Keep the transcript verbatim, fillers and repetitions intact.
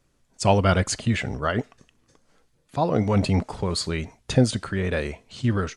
It's all about execution, right? Following one team closely tends to create a hero's